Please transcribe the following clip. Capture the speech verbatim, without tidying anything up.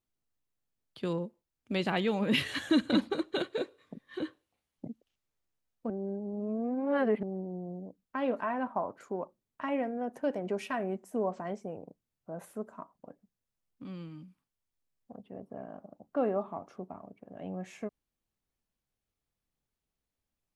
就没啥用。嗯，那就是嗯，I 有 I 的好处 ，I 人的特点就善于自我反省和思考。我嗯，我觉得各有好处吧。我觉得，因为是。